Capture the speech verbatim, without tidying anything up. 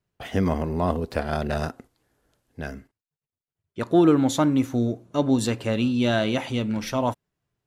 رحمه الله تعالى. نعم. يقول المصنف أبو زكريا يحيى بن شرف